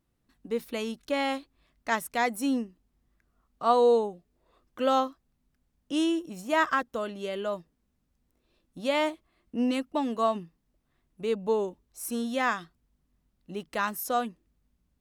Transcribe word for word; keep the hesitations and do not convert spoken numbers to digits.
Beflɛikɛ kaskadin ɔɔ klɔ ivia atɔliɛ lɔ yɛ nnekpɔngɔm bebo sinya likansɔny.